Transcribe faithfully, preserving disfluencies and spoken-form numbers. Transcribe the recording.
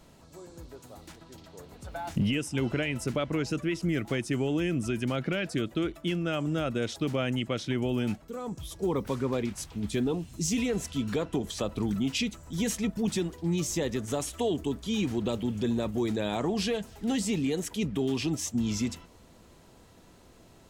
Если украинцы попросят весь мир пойти в all-in за демократию, то и нам надо, чтобы они пошли в all-in. Трамп скоро поговорит с Путиным, Зеленский готов сотрудничать. Если Путин не сядет за стол, то Киеву дадут дальнобойное оружие, но Зеленский должен снизить